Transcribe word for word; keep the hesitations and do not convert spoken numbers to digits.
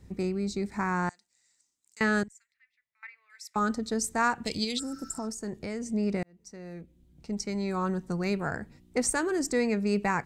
babies you've had. And sometimes your body will respond to just that, but usually Pitocin is needed to continue on with the labor. If someone is doing a V BAC